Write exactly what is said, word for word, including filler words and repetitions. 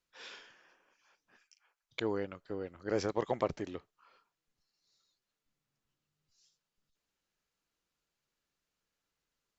Qué bueno, qué bueno. Gracias por compartirlo.